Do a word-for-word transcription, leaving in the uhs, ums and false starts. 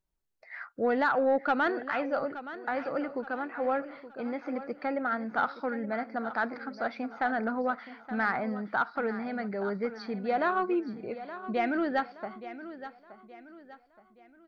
ولا وكمان عايزه اقول عايزه اقول لك وكمان حوار الناس اللي بتتكلم عن تاخر البنات لما تعدي خمسة وعشرين سنه، اللي هو مع ان تاخر ان هي ما اتجوزتش، يا لهوي بي- بيعملوا زفه.